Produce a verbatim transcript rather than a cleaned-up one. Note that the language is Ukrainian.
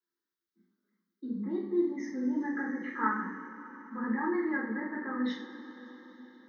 Іди ти зі своїми казочками. Богданові от випитали